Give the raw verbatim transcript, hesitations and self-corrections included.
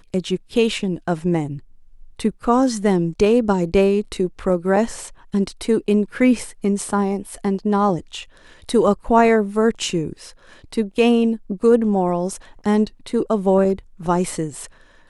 education of men, to cause them day by day to progress and to increase in science and knowledge, to acquire virtues, to gain good morals, and to avoid vices,